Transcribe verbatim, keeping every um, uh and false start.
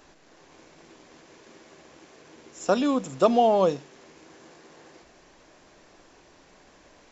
салют в домой